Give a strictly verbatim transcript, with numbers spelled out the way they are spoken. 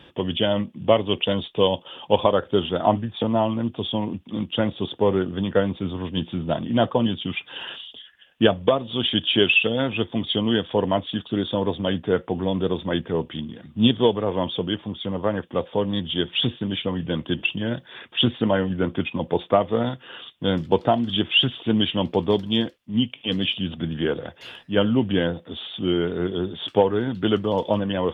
powiedziałem, bardzo często o charakterze ambicjonalnym. To są często spory wynikające z różnicy zdań. I na koniec już ja bardzo się cieszę, że funkcjonuję w formacji, w której są rozmaite poglądy, rozmaite opinie. Nie wyobrażam sobie funkcjonowania w Platformie, gdzie wszyscy myślą identycznie, wszyscy mają identyczną postawę, bo tam, gdzie wszyscy myślą podobnie, nikt nie myśli zbyt wiele. Ja lubię spory, byleby one miały